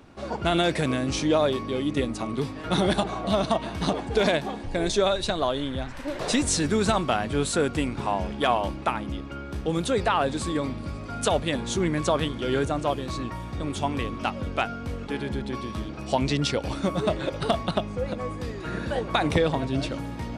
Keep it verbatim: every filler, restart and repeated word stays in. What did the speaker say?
那那可能需要有一点长度，没有？对，可能需要像老鹰一样。其实尺度上本来就设定好要大一点。我们最大的就是用照片，书里面照片有有一张照片是用窗帘挡一半。对对对对对对，黄金球。所以那是半颗黄金球。